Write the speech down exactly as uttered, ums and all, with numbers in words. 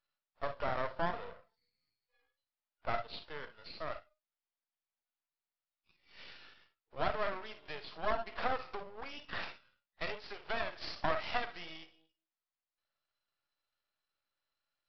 of God our Father, God the Spirit and the Son. Why do I read this? Well, because the week and its events are heavy